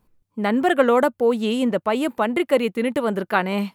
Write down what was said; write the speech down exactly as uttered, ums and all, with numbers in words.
நண்பர்களோட போயி இந்த பையன் பன்றிக்கறிய தின்னுட்டு வந்திருக்கானே.